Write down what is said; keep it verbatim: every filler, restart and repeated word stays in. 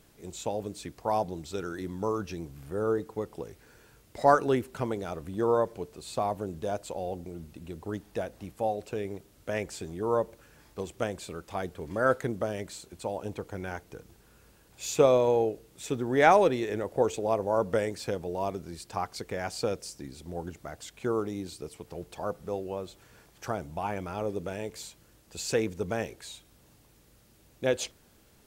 insolvency problems that are emerging very quickly, partly coming out of Europe with the sovereign debts, all Greek debt defaulting, banks in Europe, those banks that are tied to American banks, it's all interconnected. So, so the reality, and of course a lot of our banks have a lot of these toxic assets, these mortgage-backed securities, that's what the whole TARP bill was, to try and buy them out of the banks, to save the banks. That's